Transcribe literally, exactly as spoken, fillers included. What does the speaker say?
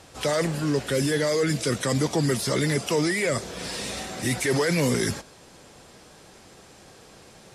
Lo que ha llegado el intercambio comercial en estos días y que bueno...